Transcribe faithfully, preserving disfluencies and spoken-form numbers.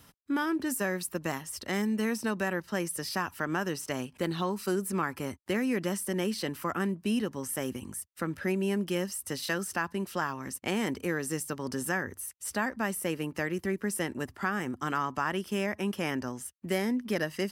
Mom deserves the best, and there's no better place to shop for Mother's Day than Whole Foods Market. They're your destination for unbeatable savings, from premium gifts to show-stopping flowers and irresistible desserts. Start by saving thirty-three percent with Prime on all body care and candles. Then get a